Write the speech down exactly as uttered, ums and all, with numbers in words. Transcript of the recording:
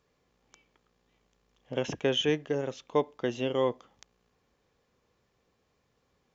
расскажи гороскоп козерог